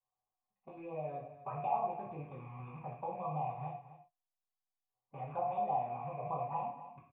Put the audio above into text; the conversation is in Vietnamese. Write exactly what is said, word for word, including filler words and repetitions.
Cái ờ, quảng cáo của cái chương trình những thành phố mơ màng á, thì anh có thấy là bạn ấy cũng mười tháng.